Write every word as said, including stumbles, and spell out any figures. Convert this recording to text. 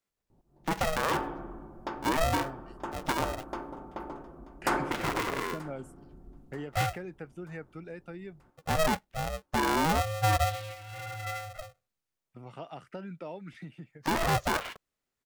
استنى بس، هي بتتكلم، انت بتقول هي بتقول ايه طيب؟ اختار انت عمري.